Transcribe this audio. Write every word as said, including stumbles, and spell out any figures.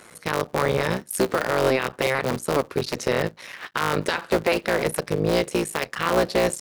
California, super early out there, and I'm so appreciative. Um, Doctor Baker is a community psychologist